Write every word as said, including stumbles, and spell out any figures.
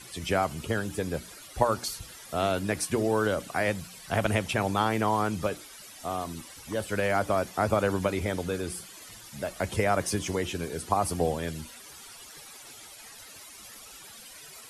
It's a job from Carrington to Parks uh, next door. To, I had I happen to have Channel nine on, but um, yesterday I thought I thought everybody handled it as a chaotic situation as possible, and